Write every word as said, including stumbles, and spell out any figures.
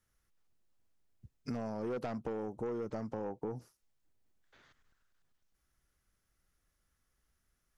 No, yo tampoco, yo tampoco.